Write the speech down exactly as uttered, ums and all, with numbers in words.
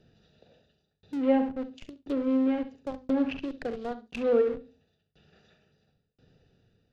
Я хочу поменять помощника на Джоя.